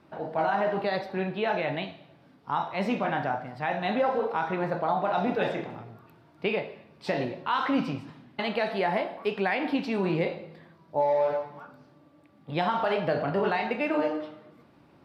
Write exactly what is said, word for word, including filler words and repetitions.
वो पढ़ा है तो क्या एक्सप्लेन किया गया? नहीं, आप ऐसे ही पढ़ना चाहते हैं। शायद मैं भी आपको आखिरी में से पढ़ाऊँ, पर अभी तो ऐसे ही पढ़ा। ठीक है, चलिए आखिरी चीज़ मैंने क्या किया है, एक लाइन खींची हुई है और यहाँ पर एक दर्पण, देखो लाइन दिख रही है,